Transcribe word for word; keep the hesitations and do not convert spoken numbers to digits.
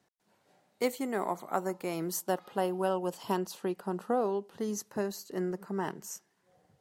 If you know of other games that play well with hands-free control, please post in the comments.